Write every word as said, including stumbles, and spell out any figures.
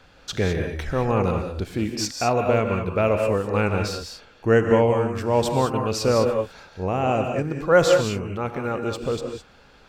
game. Carolina defeats Alabama in the battle for Atlantis. Greg Barnes, Ross Martin, and myself live in the press room knocking out this post